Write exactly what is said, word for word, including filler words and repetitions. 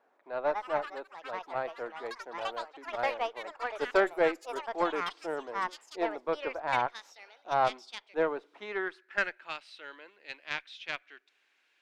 Now that's not that's like my third grade sermon. I'm not tooting my own horn. The third grade recorded sermon in the book of Acts. Um, there was Peter's Pentecost sermon in Acts chapter